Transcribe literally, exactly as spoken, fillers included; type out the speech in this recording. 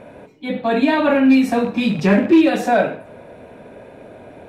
એ પર્યાવરણની સૌથી ઝડપી અસર